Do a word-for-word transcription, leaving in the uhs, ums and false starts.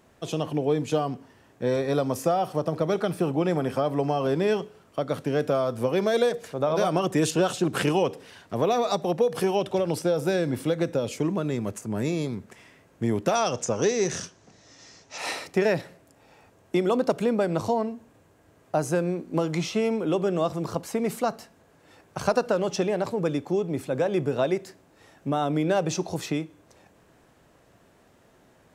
שאנחנו רואים שם אל המסך, ואתה מקבל כאן פרגונים, אני חייב לומר, ניר, אחר כך תראה את הדברים האלה. תודה רבה. אמרתי, יש ריח של בחירות, אבל אפרופו בחירות, כל הנושא הזה, מפלגת השולמנים, עצמאים, מיותר, צריך. תראה, אם לא מטפלים בהם נכון, אז הם מרגישים לא בנוח ומחפשים מפלט. אחת הטענות שלי, אנחנו בליכוד, מפלגה ליברלית, מאמינה בשוק חופשי,